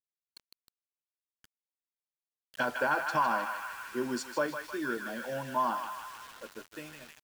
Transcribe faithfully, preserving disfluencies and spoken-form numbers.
At that time, it was quite clear in my own mind that the thing